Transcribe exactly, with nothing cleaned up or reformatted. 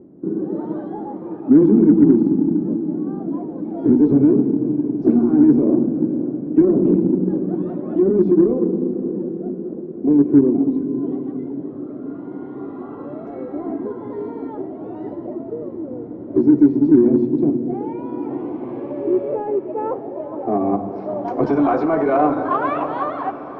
요즘 느끼고 있습니다. 그래서 저는 차 안에서 이렇게 이런 식으로 몸을 풀고 나오죠. 무슨 뜻인지 이해하시죠? 아, 어쨌든 마지막이라